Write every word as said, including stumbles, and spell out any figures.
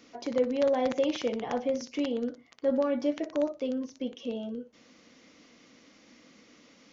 to the realization of his dream, the more difficult things became.